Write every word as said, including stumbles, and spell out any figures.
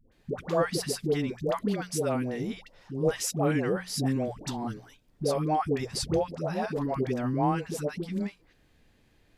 process of getting the documents that I need less onerous and more timely. So it might be the support that they have, or it might be the reminders that they give me.